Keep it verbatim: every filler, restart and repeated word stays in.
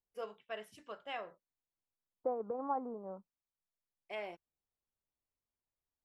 ovo que parece tipo hotel? Sei, bem molinho. É.